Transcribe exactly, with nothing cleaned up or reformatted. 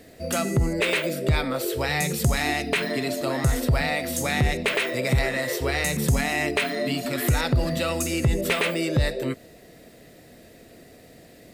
Couple niggas got my swag, swag. Get it, stole my swag, swag. Nigga had that swag, swag. Because Flacco Jody done told me let them